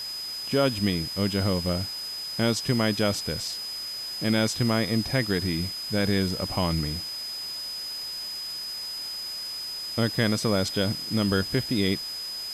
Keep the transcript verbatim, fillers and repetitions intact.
Judge me, O Jehovah, as to my justice, and as to my integrity that is upon me. Arcana Celestia, number fifty-eight,